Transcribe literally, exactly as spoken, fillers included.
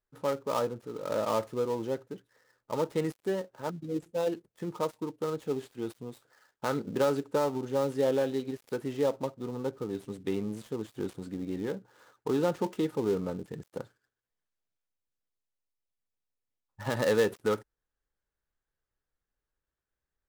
farklı ayrıntı artıları olacaktır. Ama teniste hem bireysel tüm kas gruplarını çalıştırıyorsunuz. Hem birazcık daha vuracağınız yerlerle ilgili strateji yapmak durumunda kalıyorsunuz. Beyninizi çalıştırıyorsunuz gibi geliyor. O yüzden çok keyif alıyorum ben de tenisten. Evet, dört